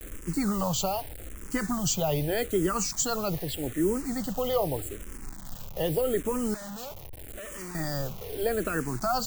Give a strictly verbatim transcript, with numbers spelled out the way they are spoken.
Η γλώσσα και πλούσια είναι και για όσους ξέρουν να τη χρησιμοποιούν είναι και πολύ όμορφη. Εδώ λοιπόν λένε, ε, ε, λένε τα ρεπορτάζ